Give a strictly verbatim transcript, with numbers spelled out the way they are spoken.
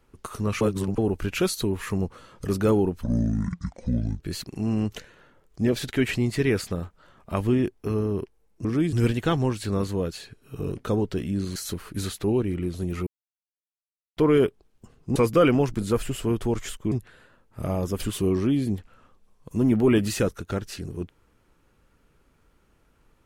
к нашему разговору, предшествовавшему разговору про иконопись, мне все-таки очень интересно, а вы э, жизнь наверняка можете назвать э, кого-то из, из истории или из ныне живых, которые ну, создали, может быть, за всю свою творческую жизнь, а за всю свою жизнь, ну, не более десятка картин. Вот.